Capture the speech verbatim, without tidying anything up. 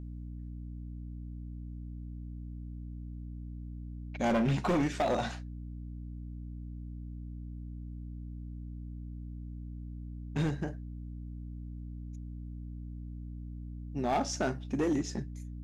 Cara, nunca ouvi falar. Nossa, que delícia.